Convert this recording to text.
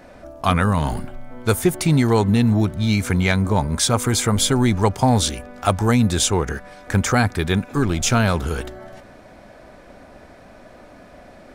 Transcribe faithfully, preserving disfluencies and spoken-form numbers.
On her own, the fifteen-year-old Ninh Woot Yi from Yangon suffers from cerebral palsy, a brain disorder contracted in early childhood.